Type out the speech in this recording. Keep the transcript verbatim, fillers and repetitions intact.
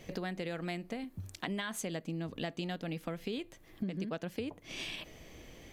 que tuve anteriormente. Nace Latino, Latino veinticuatro Fit, uh-huh. veinticuatro Fit.